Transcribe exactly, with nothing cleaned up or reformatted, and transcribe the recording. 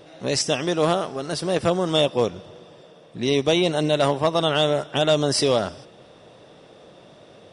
ويستعملها والناس ما يفهمون ما يقول، ليبين أن له فضلا على من سواه.